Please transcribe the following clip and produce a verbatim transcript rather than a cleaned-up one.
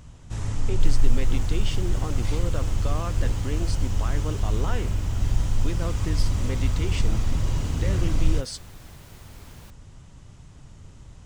It is the meditation on the Word of God that brings the Bible alive. Without this meditation, there will be a